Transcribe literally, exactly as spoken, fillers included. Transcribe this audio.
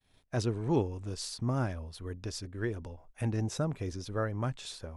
As a rule, the smiles were disagreeable, and in some cases very much so.